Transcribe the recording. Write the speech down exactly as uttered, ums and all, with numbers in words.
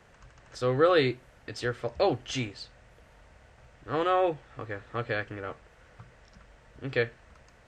So really, it's your fault. Oh, jeez. Oh, no. Okay, okay, I can get out. Okay.